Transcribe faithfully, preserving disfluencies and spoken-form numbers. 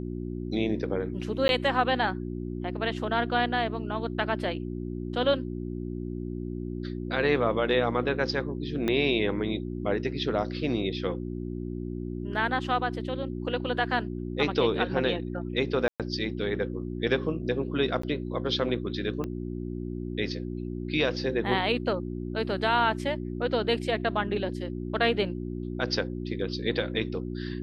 নিয়ে নিতে পারেন। শুধু এতে হবে না, একেবারে সোনার গয়না এবং নগদ টাকা চাই। চলুন। আরে বাবারে, আমাদের কাছে এখন কিছু নেই, আমি বাড়িতে কিছু রাখিনি এসব। না না, সব আছে, চলুন খুলে খুলে দেখান এই তো আমাকে এখানে, আলমারি একদম। এই তো দেখাচ্ছি, এই তো এই দেখুন, এই দেখুন দেখুন খুলে, আপনি আপনার সামনে খুলছি, দেখুন এই যে কি আছে দেখুন। হ্যাঁ এই তো, ওই তো যা আছে, ওই তো দেখছি একটা বান্ডিল আছে, ওটাই দিন। আচ্ছা ঠিক আছে, এটা এই তো